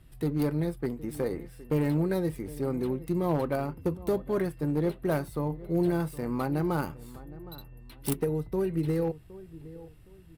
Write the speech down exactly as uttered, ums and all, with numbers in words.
este viernes veintiséis, pero en una decisión de última hora se optó por extender el plazo una semana más. Si te gustó el video,